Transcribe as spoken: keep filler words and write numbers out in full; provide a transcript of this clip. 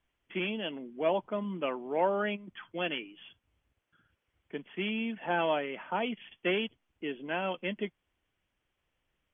and welcome the Roaring Twenties. Conceive how a high state is now integrated